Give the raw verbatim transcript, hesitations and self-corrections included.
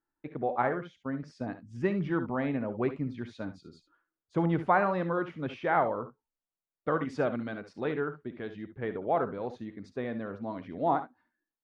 unmistakable Irish Spring scent zings your brain and awakens your senses. So when you finally emerge from the shower, thirty-seven minutes later, because you pay the water bill so you can stay in there as long as you want,